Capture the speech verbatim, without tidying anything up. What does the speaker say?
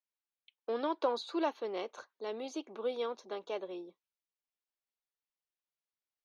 On entend sous la fenêtre la musique bruyante d'un quadrille.